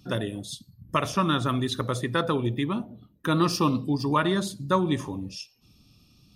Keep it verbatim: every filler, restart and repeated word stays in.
sanitàries, persones amb discapacitat auditiva que no són usuàries d'audífons.